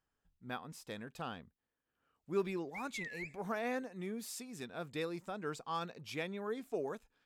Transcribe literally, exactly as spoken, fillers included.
Mountain Standard Time. We'll be launching a brand new season of Daily Thunders on January fourth,